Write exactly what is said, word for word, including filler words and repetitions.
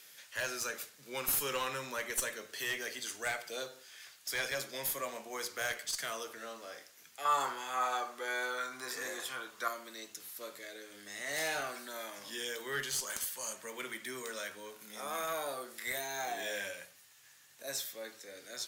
has his like one foot on him, like it's like a pig, like he just wrapped up. So he has one foot on my boy's back, just kind of looking around like, I'm hot, bro. And this yeah. nigga trying to dominate the fuck out of him. Hell no. Yeah, we were just like, fuck, bro. What do we do? We're like, well, you know. Oh god. Yeah. That's fucked up. That's